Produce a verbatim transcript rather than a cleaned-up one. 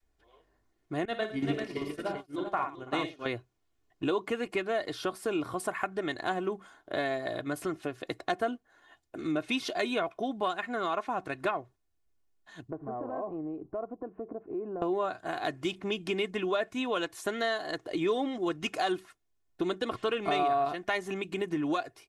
ما هنا بقى دي كده نقطة عقلانية شوية. لو كده كده الشخص اللي خسر حد من أهله، آه مثلا في في- اتقتل، مفيش أي عقوبة احنا نعرفها هترجعه. بس ما انت هو بقى اه يعني تعرف انت الفكرة في ايه، اللي هو اديك مية جنيه دلوقتي ولا تستنى يوم واديك ألف؟ تقوم انت مختار ال مية عشان آه، انت عايز ال مية جنيه دلوقتي.